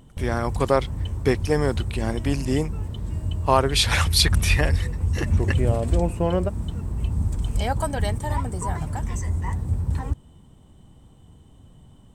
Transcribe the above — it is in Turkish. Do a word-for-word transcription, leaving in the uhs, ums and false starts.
Yani o kadar beklemiyorduk yani, bildiğin harbi şarap çıktı yani. Çok iyi abi. O sonra da エアコンのレンタルも出ちゃうのか